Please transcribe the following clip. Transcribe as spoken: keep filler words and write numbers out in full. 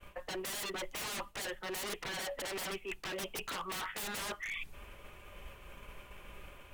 atender el deseo personal y poder hacer análisis políticos más finos